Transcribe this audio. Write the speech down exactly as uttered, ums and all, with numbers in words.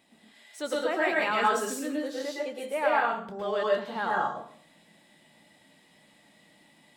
So the, so the plan right now is as soon as the ship gets down, blow it to hell.